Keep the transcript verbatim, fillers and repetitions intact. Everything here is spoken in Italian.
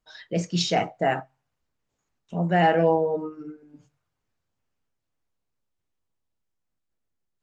le schiscette, ovvero...